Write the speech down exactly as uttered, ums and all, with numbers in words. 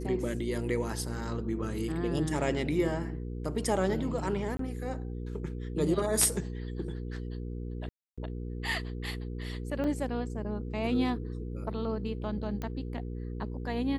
pribadi yang dewasa lebih baik hmm. dengan caranya dia. Tapi caranya juga aneh-aneh Kak, nggak jelas. seru seru seru. Kayaknya seru, perlu ditonton. Tapi Kak, aku kayaknya